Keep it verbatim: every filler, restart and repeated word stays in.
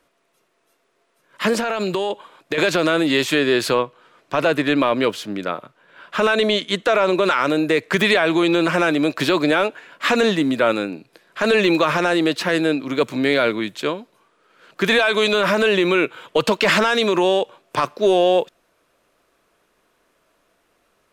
한 사람도 내가 전하는 예수에 대해서 받아들일 마음이 없습니다. 하나님이 있다라는 건 아는데 그들이 알고 있는 하나님은 그저 그냥 하늘님이라는, 하늘님과 하나님의 차이는 우리가 분명히 알고 있죠. 그들이 알고 있는 하늘님을 어떻게 하나님으로 바꾸어